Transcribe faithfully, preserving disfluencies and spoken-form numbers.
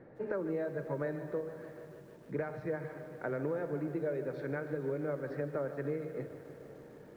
Esta unidad de fomento, gracias a la nueva política habitacional del gobierno de la presidenta Bachelet,